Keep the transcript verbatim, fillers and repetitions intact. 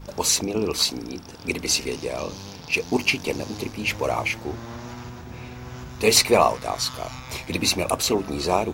osmělil snít, kdybys věděl, že určitě neutrpíš porážku? To je skvělá otázka. Kdybys měl absolutní záruku,